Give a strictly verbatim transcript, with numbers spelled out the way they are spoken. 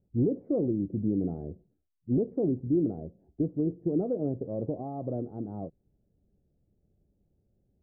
literally to demonize, literally to demonize. This links to another Atlantic article. Ah, but I'm, I'm out.